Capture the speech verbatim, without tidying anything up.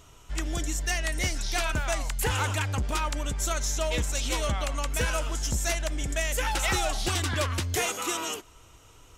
And when you standing in God face, I got the power to touch souls and heal. Though no matter what you say to me, man, it's still window. Game killers.